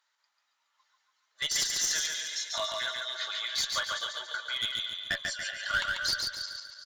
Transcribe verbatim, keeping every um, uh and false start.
These facilities are available for use by the local community at certain times.